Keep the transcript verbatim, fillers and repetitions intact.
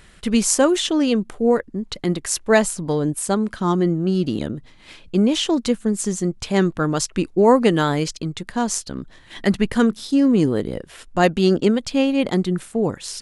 To be socially important and expressible in some common medium, initial differences in temper must be organized into custom and become cumulative by being imitated and enforced.